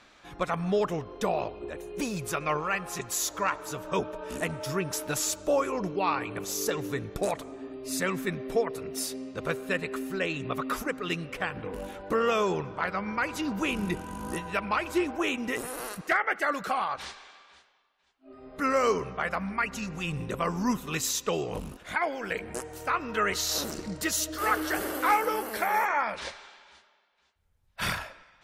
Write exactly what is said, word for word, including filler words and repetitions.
but a mortal dog that feeds on the rancid scraps of hope and drinks the spoiled wine of self-importance. Self-importance, the pathetic flame of a crippling candle, blown by the mighty wind, the, the mighty wind, damn it, Alucard! Blown by the mighty wind of a ruthless storm, howling, thunderous destruction, Alucard!